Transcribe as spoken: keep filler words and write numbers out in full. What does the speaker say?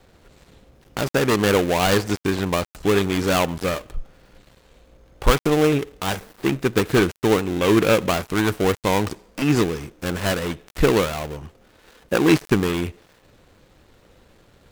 I say they made a wise decision by splitting these albums up. Personally, I think that they could have shortened Load Up by three or four songs easily and had a killer album. At least to me,